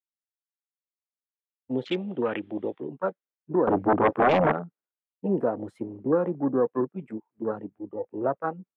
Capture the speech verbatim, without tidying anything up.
musim dua ribu dua puluh empat dua ribu dua puluh lima hingga musim dua ribu dua puluh tujuh dua ribu dua puluh delapan